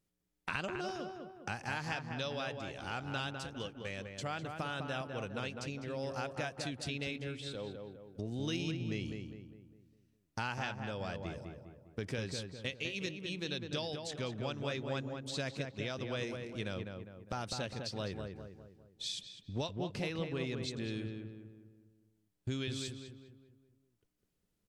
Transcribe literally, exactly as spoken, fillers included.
I don't know. I, I have no idea. I'm not, look, man, trying to find out what a nineteen-year-old, I've got two teenagers, so believe me, I have no idea. Because even even adults go one way one second, the other way, you know, five seconds later. What will Caleb Williams do, who is